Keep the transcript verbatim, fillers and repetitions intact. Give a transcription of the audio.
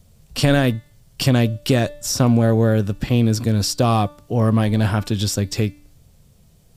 can I can I get somewhere where the pain is going to stop, or am I going to have to just like take